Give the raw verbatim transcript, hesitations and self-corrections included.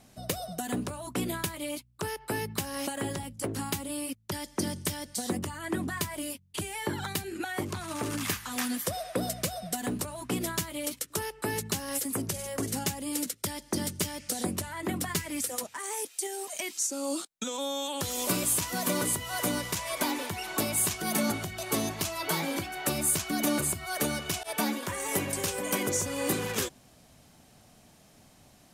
but I'm broken hearted. Cry, cry, cry, but I like to party. Touch, touch, touch, but I got nobody here on my own. I wanna f but I'm broken hearted. Cry, cry, cry, since the day we parted. Touch, touch, touch, but I got nobody, so I do it so low.